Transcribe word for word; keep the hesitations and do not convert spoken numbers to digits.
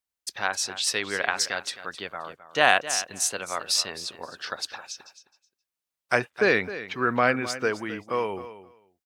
passage, say we were to ask God to forgive our debts instead of our sins or our trespasses? I think to remind us that we owe